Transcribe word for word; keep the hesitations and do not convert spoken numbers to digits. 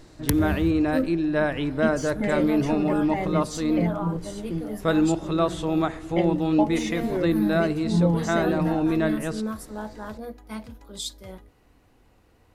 أجمعين إلا عبادك منهم المخلصين، فالمخلص محفوظ بحفظ الله سبحانه من العصمة.